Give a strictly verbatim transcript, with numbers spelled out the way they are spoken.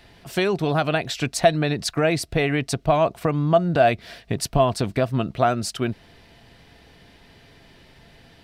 Field will have an extra ten minutes grace period to park from Monday. It's part of government plans to